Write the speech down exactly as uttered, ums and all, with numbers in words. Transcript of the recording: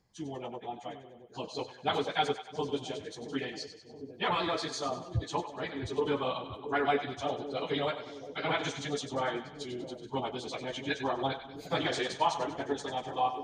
two more than I'm working on trying to close. So that was as of close the business yesterday, so in three days. Yeah, well, you know, it's it's, um, it's hope, right? And it's a little bit of a, a brighter light in the tunnel. That, okay, you know what? I don't have to just continuously grind to, to, to grow my business. I can actually get to where I want it. I thought you guys say it's possible, right? You can turn this thing on, turn it off.